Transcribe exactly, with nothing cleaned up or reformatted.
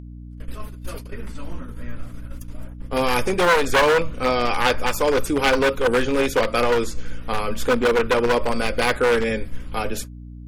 It's tough to tell. They in zone or man on that side? Uh, I think they were in zone. Uh, I, I saw the two high look originally, so I thought I was um, just going to be able to double up on that backer and then uh, just